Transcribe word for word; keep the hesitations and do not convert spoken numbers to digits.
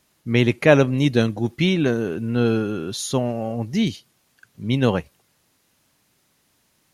Mais les calomnies d'un goupil ne sont, on dit, minorées.